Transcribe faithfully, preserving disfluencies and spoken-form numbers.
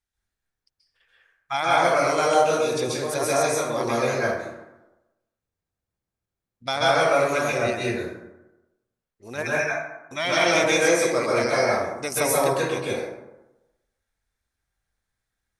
van a ganar la lata de leche condensada esa por más grande. Va a agarrar una gelatina. Una, una gelatina de esa para cada del sabor que tú quieras.